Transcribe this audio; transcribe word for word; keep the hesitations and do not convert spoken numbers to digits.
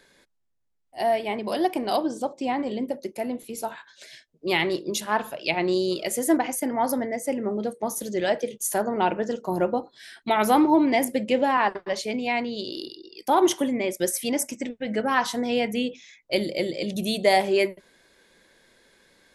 آه يعني بقول لك ان اه بالظبط، يعني اللي انت بتتكلم فيه صح. يعني مش عارفه، يعني اساسا بحس ان معظم الناس اللي موجوده في مصر دلوقتي اللي بتستخدم العربيات الكهرباء، معظمهم ناس بتجيبها علشان يعني، طبعا مش كل الناس بس في ناس كتير بتجيبها عشان هي دي ال- ال- الجديده، هي